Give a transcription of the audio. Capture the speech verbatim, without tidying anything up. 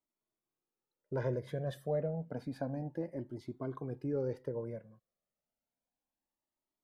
Las elecciones fueron, precisamente, el principal cometido de este gobierno.